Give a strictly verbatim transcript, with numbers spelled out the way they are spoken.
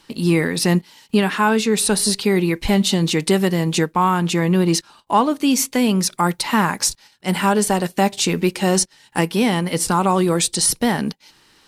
years. And, you know, how is your Social Security, your pensions, your dividends, your bonds, your annuities? All of these things are taxed. And how does that affect you? Because, again, it's not all yours to spend.